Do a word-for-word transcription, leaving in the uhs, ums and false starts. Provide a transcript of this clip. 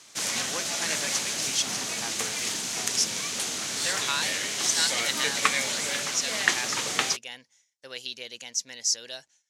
What kind of expectations do you have for Tatum Fox? They're high. He's not going to have seven passes once again the way he did against Minnesota.